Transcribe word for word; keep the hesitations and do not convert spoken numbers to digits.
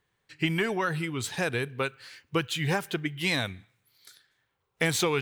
He knew where he was headed, but, but you have to begin. And so as